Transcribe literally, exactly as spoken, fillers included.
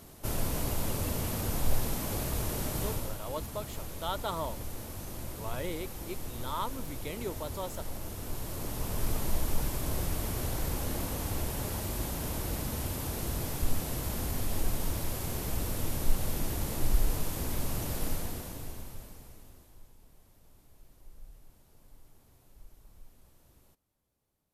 म्हजो घरा वचपाक शकतां आतां हांव. दिवाळेक एक लांब वीकेंड येवपाचो आसा.